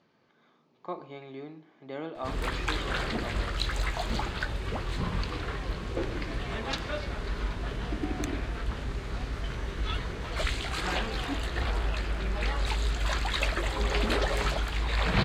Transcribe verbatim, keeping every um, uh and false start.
Kok Heng Leun, Darrell Ang and Sir Shenton Thomas.